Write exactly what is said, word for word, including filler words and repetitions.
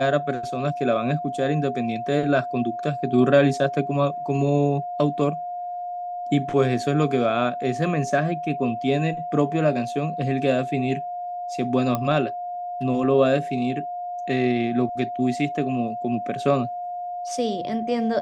a personas que la van a escuchar independiente de las conductas que tú realizaste como, como autor. Y pues eso es lo que va, ese mensaje que contiene propio la canción es el que va a definir si es buena o es mala. No lo va a definir eh, lo que tú hiciste como, como persona. Sí, entiendo.